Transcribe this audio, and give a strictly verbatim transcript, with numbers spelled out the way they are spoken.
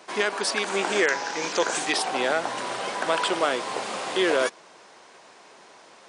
You have to see me here in Tokyo Disney, huh? Macho Mike. Here, uh,